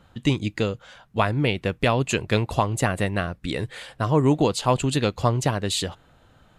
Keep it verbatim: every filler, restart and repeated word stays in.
定一个完美的标准跟框架在那边，然后如果超出这个框架的时候，